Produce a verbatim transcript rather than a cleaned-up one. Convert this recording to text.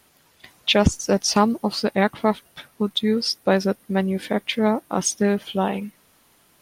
Just that some of the aircraft produced by that manufacturer are still flying.